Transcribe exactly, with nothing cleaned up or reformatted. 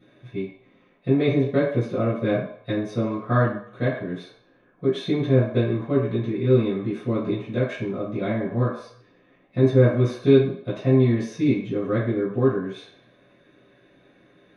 he, and made his breakfast out of that and some hard crackers, which seemed to have been imported into Ilium before the introduction of the iron horse, and to have withstood a ten years' siege of regular boarders.